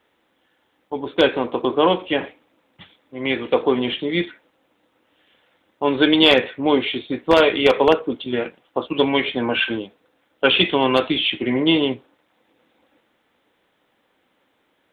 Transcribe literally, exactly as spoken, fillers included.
Выпускается он в такой коробке. Имеет вот такой внешний вид. Он заменяет моющие средства и ополаскиватели в посудомоечной машине. Рассчитан он на тысячи применений.